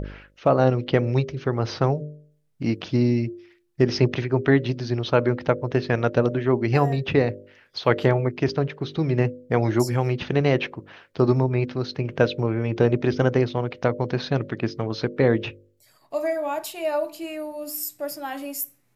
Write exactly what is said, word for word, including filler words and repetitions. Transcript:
Falaram que é muita informação e que eles sempre ficam perdidos e não sabem o que está acontecendo na tela do jogo. E É, realmente é. Só que é uma questão de costume, né? É um jogo sim. realmente frenético. Todo momento você tem que estar se movimentando e prestando atenção no que está acontecendo, porque senão você perde. Overwatch é o que os personagens